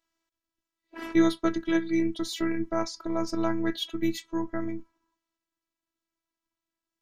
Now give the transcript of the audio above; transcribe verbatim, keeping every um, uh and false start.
He was particularly interested in Pascal as a language to teach programming.